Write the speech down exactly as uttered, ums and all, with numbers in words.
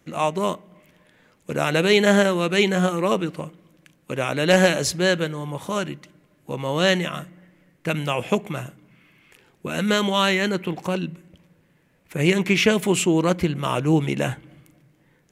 الأعضاء، وجعل بينها وبينها رابطة، وجعل لها أسبابا ومخارج وموانع تمنع حكمها. وأما معاينة القلب فهي انكشاف صورة المعلوم له